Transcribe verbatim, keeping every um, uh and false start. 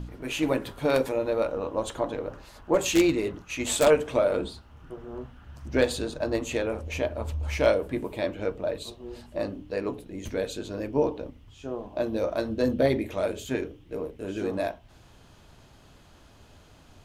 she went to Perth and I never lost contact with her. What she did, she sewed clothes, mm-hmm. dresses, and then she had a, sh- a show. People came to her place, mm-hmm. and they looked at these dresses and they bought them. Sure. And they were, and then baby clothes too. They were, they were sure. doing that.